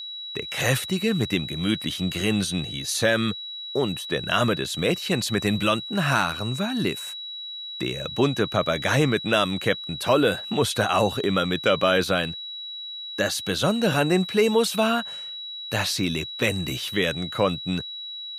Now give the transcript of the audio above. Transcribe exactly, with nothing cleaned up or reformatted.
Der Kräftige mit dem gemütlichen Grinsen hieß Sam und der Name des Mädchens mit den blonden Haaren war Liv. Der bunte Papagei mit Namen Käpt'n Tolle musste auch immer mit dabei sein. Das Besondere an den Plemos war, dass sie lebendig werden konnten.